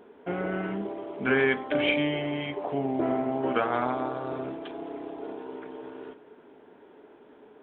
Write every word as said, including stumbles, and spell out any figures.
drept și curat.